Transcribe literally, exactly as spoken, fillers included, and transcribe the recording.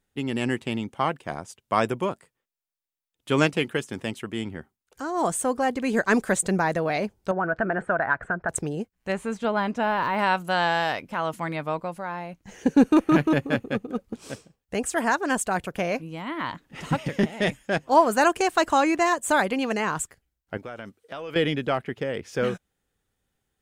and entertaining podcast by the book. Jolenta and Kristen, thanks for being here. Oh, so glad to be here. I'm Kristen, by the way, the one with the Minnesota accent. That's me. This is Jolenta. I have the California vocal fry. Thanks for having us, Doctor K. Yeah, Doctor K. Oh, is that okay if I call you that? Sorry, I didn't even ask. I'm glad I'm elevating to Doctor K. So